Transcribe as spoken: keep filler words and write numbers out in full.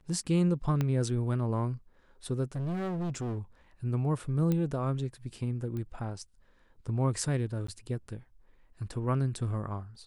This gained upon me as we went along, so that the nearer we drew, and the more familiar the objects became that we passed, the more excited I was to get there, and to run into her arms.